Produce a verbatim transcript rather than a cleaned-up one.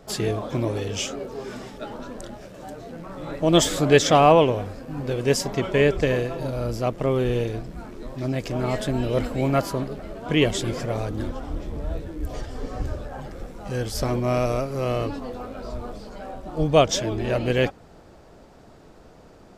Je puno vežu. Ono što se dešavalo devedeset pete zapravo je na neki način vrhunac prijašnjih radnja. Jer sam a, a, ubačen, ja bih rekao,